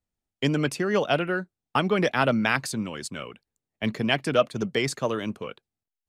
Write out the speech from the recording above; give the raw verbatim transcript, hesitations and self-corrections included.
In the material editor, I'm going to add a Maxon Noise node and connect it up to the base color input.